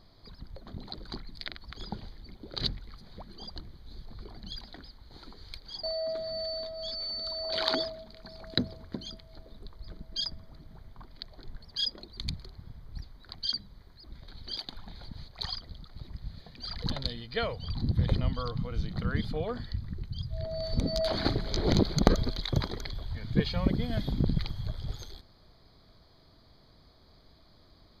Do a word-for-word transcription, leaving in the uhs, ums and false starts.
And there you go. Fish number, what is he, three, four? Good fish on again.